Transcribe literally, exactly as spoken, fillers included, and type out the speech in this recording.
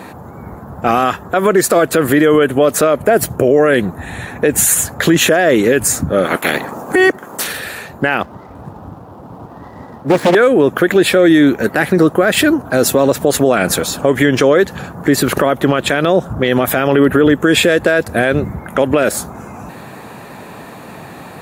Ah, everybody starts a video with what's up. That's boring. It's cliche. It's... Uh, okay. Beep. Now, this video will quickly show you a technical question as well as possible answers. Hope you enjoyed. Please subscribe to my channel. Me and my family would really appreciate that. And God bless.